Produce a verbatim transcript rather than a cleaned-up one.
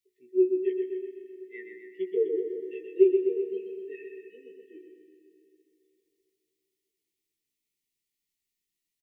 completely different. And people that think that we need that